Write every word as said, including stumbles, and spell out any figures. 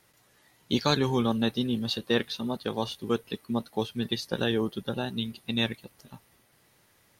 Igal juhul on need inimesed erksamad ja vastuvõtlikumad kosmilistele jõududele ning energiatele.